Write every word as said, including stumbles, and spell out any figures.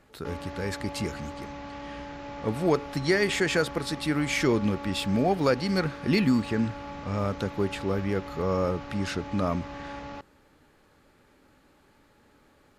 китайской техники. Вот, я еще сейчас процитирую еще одно письмо. Владимир Лилюхин, такой человек, пишет нам.